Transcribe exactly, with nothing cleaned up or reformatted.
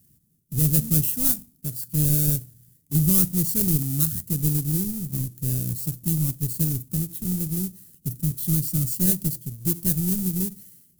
il n'y avait pas le choix, parce que ils vont appeler ça les marques de l'Église. Donc, euh, certains vont appeler ça les fonctions de l'Église, les fonctions essentielles, qu'est-ce qui détermine l'Église.